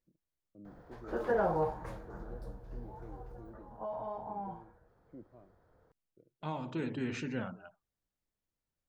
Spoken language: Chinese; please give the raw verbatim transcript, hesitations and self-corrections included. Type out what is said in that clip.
嗯，就是这两个。哦哦哦。惧怕。对。哦，对对，是这样的。